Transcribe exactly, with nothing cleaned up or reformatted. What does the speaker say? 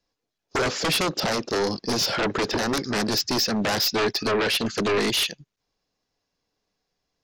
The official title is Her Britannic Majesty's Ambassador to the Russian Federation.